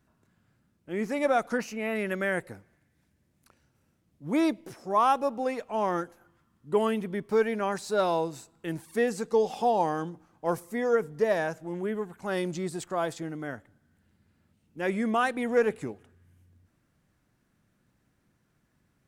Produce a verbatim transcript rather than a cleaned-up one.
Now, you think about Christianity in America, we probably aren't going to be putting ourselves in physical harm or fear of death when we proclaim Jesus Christ here in America. Now, you might be ridiculed.